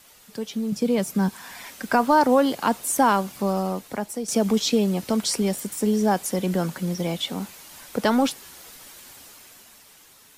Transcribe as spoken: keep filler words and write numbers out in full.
Это очень интересно. Какова роль отца в процессе обучения, в том числе социализации ребенка незрячего? Потому что